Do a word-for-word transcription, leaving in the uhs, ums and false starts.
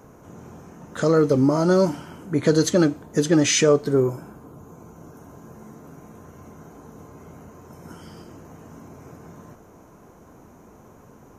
color the mono, because it's gonna it's gonna show through.